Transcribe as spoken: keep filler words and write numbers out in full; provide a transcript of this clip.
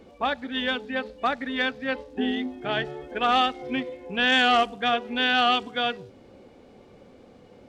Pagriezieties, pagriezieties tikai krāsni, neapgāz, neapgāz.